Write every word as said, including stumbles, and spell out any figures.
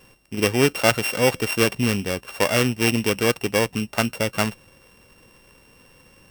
Wiederholt traf es auch das Werk Nürnberg, vor allem wegen der dort gebauten Panzerkampf